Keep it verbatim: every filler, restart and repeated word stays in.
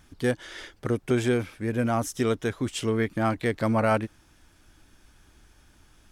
protože v jedenácti letech už člověk nějaké kamarády